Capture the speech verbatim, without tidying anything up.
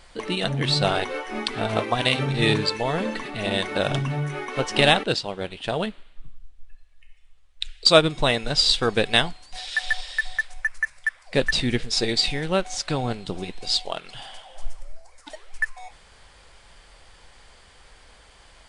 the underside. Uh, my name is Morik, and uh, let's get at this already, shall we? So I've been playing this for a bit now. Got two different saves here. Let's go and delete this one.